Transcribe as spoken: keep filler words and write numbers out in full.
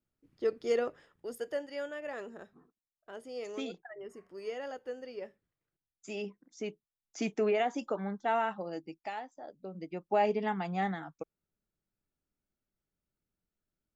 Yo quiero, ¿usted tendría una granja? Así, en unos Sí, años, si pudiera, la tendría. sí, sí, si tuviera así como un trabajo desde casa donde yo pueda ir en la mañana